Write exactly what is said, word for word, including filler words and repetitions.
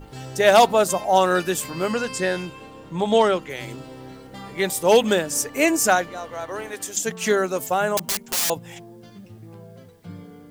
to help us honor this Remember the ten Memorial Game against Ole Miss inside Gallagher Arena to secure the final Big twelve